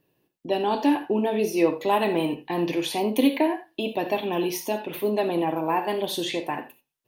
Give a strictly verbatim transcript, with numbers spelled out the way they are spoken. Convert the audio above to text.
Denota una visió clarament androcèntrica i paternalista profundament arrelada en la societat.